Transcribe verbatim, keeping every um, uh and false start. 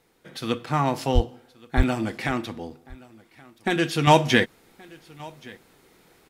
to the powerful and unaccountable. And it's an object